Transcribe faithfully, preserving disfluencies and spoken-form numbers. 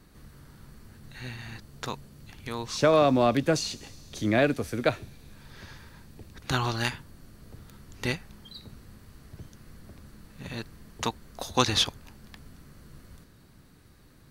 えーっと洋服シャワーも浴びたし着替えるとするか。なるほどね。でえー、っとここでしょ。